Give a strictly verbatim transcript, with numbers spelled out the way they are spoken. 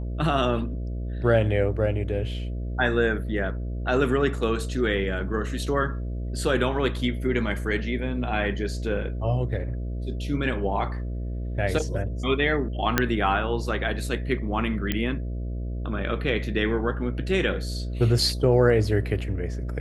Um, Brand new, brand new dish. I live, yeah, I live really close to a uh, grocery store, so I don't really keep food in my fridge even. I just uh, Oh, okay. it's a two minute walk. So I Nice, nice. go there, wander the aisles, like I just like pick one ingredient. I'm like, okay, today we're working with potatoes. So the store is your kitchen, basically.